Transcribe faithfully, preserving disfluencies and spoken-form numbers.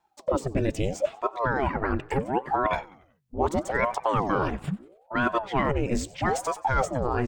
Possibilities that lie around every corner. What it's like to be alive, where the journey is just as personalized